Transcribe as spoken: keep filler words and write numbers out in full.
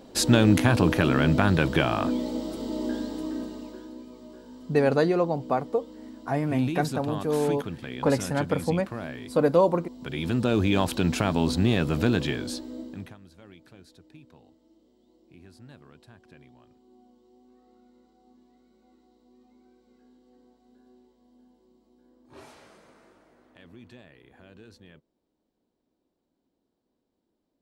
known cattle killer in Bandhavgarh. De verdad yo lo comparto. A mí me encanta mucho coleccionar perfumes, sobre todo porque... But even though he often travels near the villages and comes very close to people, he has never attacked anyone. Every day, herders near